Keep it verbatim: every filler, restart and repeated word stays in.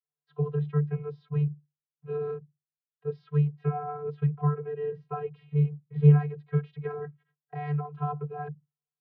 school district and the sweet, the the sweet, uh, the sweet part of it is like he, he and I get to coach together, and on top of that,